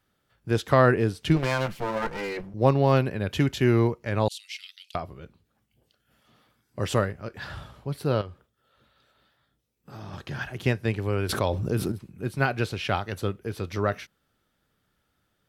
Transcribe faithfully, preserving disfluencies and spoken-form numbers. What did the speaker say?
This card is two mana for a one one and a two two, and also shock on top of it. Or sorry, what's the... Oh, God, I can't think of what it's called. It's, it's not just a shock. It's a it's a direction.